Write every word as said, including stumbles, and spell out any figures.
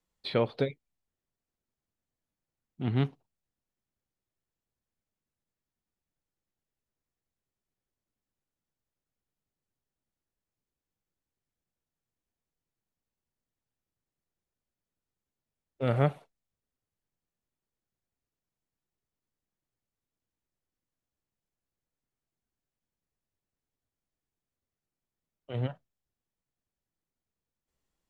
Ich auch denke. Mhm. Aha. Mhm.